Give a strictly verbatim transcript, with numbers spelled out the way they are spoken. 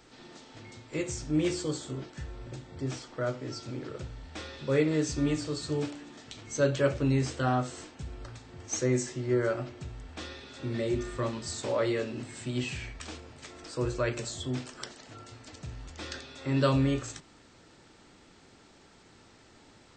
It's miso soup. This crap is mirror. But it is miso soup. It's a Japanese stuff. It says here made from soy and fish. So it's like a soup. And I'll mix